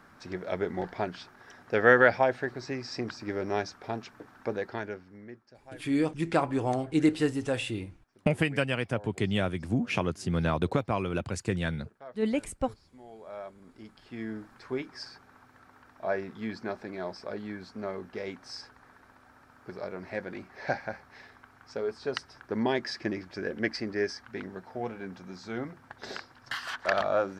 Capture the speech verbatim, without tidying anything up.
to give a bit more punch. They're very, very high frequency, seems to give a nice punch, but they're kind of mid to high. Du carburant et des pièces détachées. On fait une dernière étape au Kenya avec vous, Charlotte Simonard. De quoi parle la presse kenyane? De l'export. E Q tweaks. I use nothing else. I use no gates because I don't have any. So it's just the mics connected to that mixing desk being recorded into the Zoom. Uh,